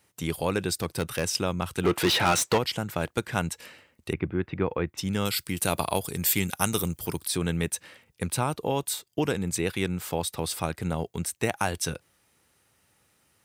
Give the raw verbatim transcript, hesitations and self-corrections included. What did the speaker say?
Die Rolle des Doktor Dressler machte Ludwig Haas deutschlandweit bekannt. Der gebürtige Eutiner spielte aber auch in vielen anderen Produktionen mit, im Tatort oder in den Serien Forsthaus Falkenau und Der Alte.